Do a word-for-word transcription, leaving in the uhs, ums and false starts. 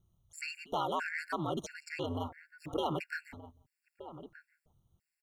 மடிச்சு என்ன இப்படி அமைப்பாங்க